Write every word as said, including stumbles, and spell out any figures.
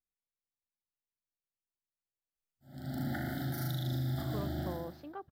그렇죠. 싱가포르